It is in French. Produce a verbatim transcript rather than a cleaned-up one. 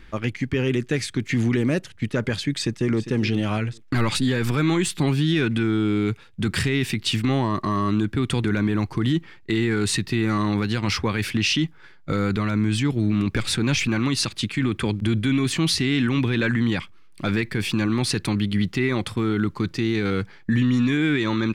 récupéré les textes que tu voulais mettre, tu t'es aperçu que c'était le c'était thème général? Alors, il y a vraiment eu cette envie de, de créer effectivement un, un E P autour de la mélancolie, et euh, c'était, un, on va dire, un choix réfléchi, euh, dans la mesure où mon personnage, finalement, il s'articule autour de deux notions, c'est l'ombre et la lumière, avec euh, finalement cette ambiguïté entre le côté euh, lumineux et en même